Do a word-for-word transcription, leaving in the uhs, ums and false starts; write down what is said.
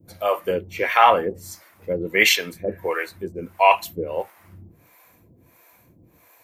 of the Chehalis Reservation's headquarters is in Oakville.